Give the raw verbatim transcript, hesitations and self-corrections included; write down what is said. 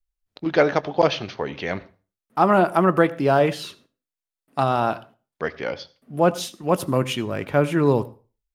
We've got a couple questions for you, Cam. I'm gonna I'm gonna break the ice. Uh, break the ice. What's what's Mochi like? How's your little